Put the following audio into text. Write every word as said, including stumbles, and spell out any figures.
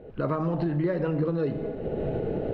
La va monter de biais dans le grenouille.